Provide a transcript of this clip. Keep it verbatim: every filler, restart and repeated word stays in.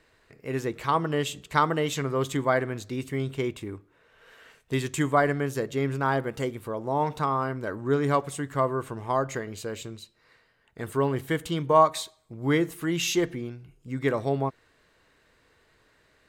It is a combination combination of those two vitamins, D three and K two. These are two vitamins that James and I have been taking for a long time that really help us recover from hard training sessions. And for only fifteen bucks with free shipping, you get a whole month.